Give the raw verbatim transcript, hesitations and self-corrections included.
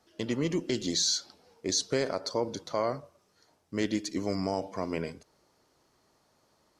In the Middle Ages, a spire atop the tower made it even more prominent.